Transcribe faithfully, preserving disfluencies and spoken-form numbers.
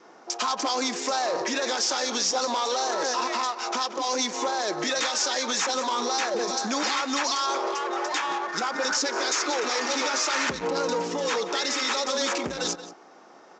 Hop on, he flat. Beat, I got shot, he was yelling my legs. Hop, hop on, he flat. Beat, I got shot, he was yelling my legs. New I, new I. Y'all better check that school. He got shot, he was yelling the floor. Thought he said, y'all know he keep that.